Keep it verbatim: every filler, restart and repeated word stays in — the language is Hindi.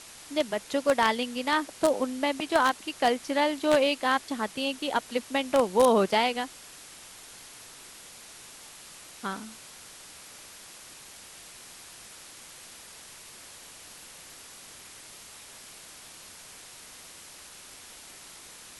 अपने बच्चों को डालेंगी ना तो उनमें भी जो आपकी कल्चरल जो एक आप चाहती हैं कि अपलिफ्टमेंट हो वो हो जाएगा। हाँ